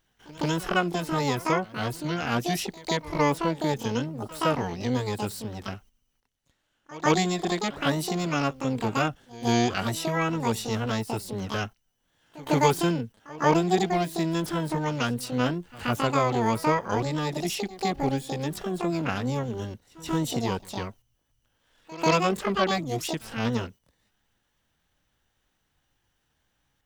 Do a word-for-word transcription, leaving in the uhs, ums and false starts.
그는 사람들 사이에서 말씀을 아주 쉽게 풀어 설교해주는 목사로 유명해졌습니다. 어린이들에게 관심이 많았던 그가 늘 아쉬워하는 것이 하나 있었습니다. 그것은 어른들이 부를 수 있는 찬송은 많지만 가사가 어려워서 어린아이들이 쉽게 부를 수 있는 찬송이 많이 없는 현실이었지요. 그러던 천팔백육십사 년